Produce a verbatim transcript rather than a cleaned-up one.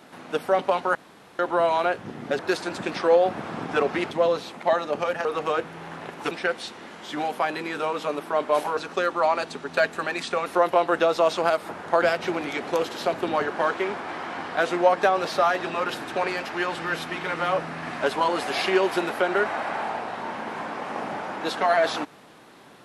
The front bumper Cobra on it has distance control that'll be as well as part of the hood, head of the hood, the chips. So you won't find any of those on the front bumper. There's a clear bra on it to protect from any stone. Front bumper does also have part at you when you get close to something while you're parking. As we walk down the side, you'll notice the twenty inch wheels we were speaking about, as well as the shields in the fender. This car has some